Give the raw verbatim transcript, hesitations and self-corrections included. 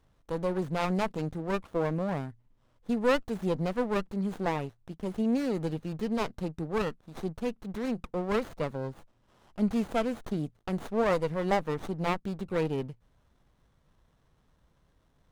though there was now nothing to work for more. He worked as he had never worked in his life, because he knew that if he did not take to work he should take to drink or worse devils, and he set his teeth and swore that her lover should not be degraded.